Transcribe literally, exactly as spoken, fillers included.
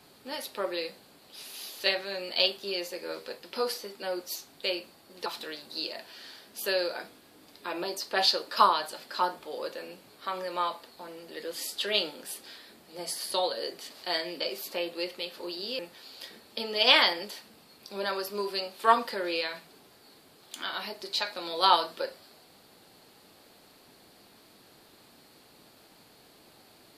That's probably seven, eight years ago, but the post-it notes, they after a year. So I, I made special cards of cardboard and hung them up on little strings. And they're solid, and they stayed with me for years. In the end, when I was moving from Korea, I had to chuck them all out, but